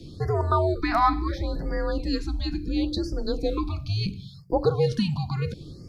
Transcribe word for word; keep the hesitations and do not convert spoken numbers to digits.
almost ఇంక మేమైతే SMB అయితే క్రియేట్ చేస్తున్నాం కదా తెలుగు లోపలికి ఒకరు వెళ్తే ఇంకొకరు